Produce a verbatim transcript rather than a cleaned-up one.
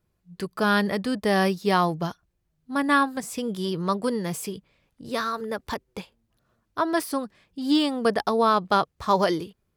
ꯗꯨꯀꯥꯟ ꯑꯗꯨꯗ ꯌꯥꯎꯕ ꯃꯅꯥ ꯃꯁꯤꯡꯒꯤ ꯃꯒꯨꯟ ꯑꯁꯤ ꯌꯥꯝꯅ ꯐꯠꯇꯦ ꯑꯃꯁꯨꯡ ꯌꯦꯡꯕꯗ ꯑꯋꯥꯕ ꯐꯥꯎꯍꯜꯂꯤ꯫